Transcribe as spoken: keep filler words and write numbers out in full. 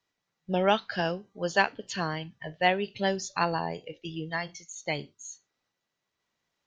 Morocco was at the time a very close ally of the United States.